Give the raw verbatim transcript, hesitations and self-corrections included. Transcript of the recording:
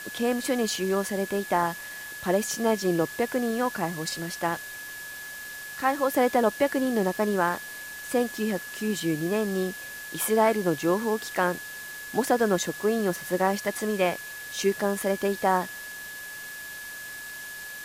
刑務所に収容されていたパレスチナ人ろっぴゃくにんを解放しました。解放されたろっぴゃくにんの中には、せんきゅうひゃくきゅうじゅうにねんにイスラエルの情報機関モサドの職員を殺害した罪で収監されていた